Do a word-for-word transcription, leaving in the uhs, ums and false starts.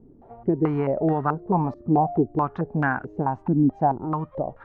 Kada je u ovakvom sklopu početna sastavnica auto